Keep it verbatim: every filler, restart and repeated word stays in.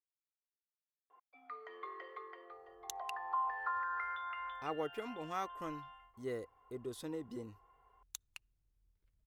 Awotwem bo ho akron ye edoso ne bien.